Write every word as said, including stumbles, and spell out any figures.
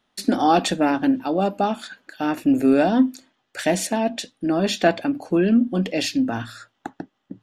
Die größten Orte waren Auerbach, Grafenwöhr, Pressath, Neustadt am Kulm und Eschenbach.